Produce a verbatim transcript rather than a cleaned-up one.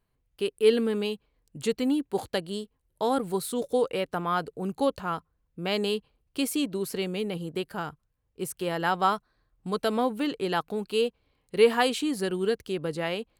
کہ علم میں جتنی پختگی اور وثوق و اعتماد ان کو تھا میں نے کسی دوسرے میں نہیں دیکھا اس کے علاوہ متمول علاقوں کے رہائشی ضرورت کے بجائے